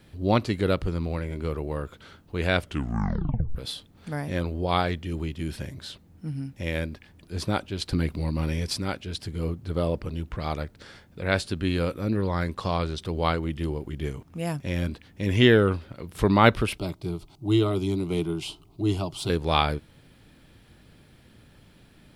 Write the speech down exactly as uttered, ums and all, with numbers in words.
want to get up in the morning and go to work, we have to purpose. Right. And why do we do things? Mm-hmm. And it's not just to make more money. It's not just to go develop a new product. There has to be an underlying cause as to why we do what we do. Yeah. And and here, from my perspective, we are the innovators. We help save lives.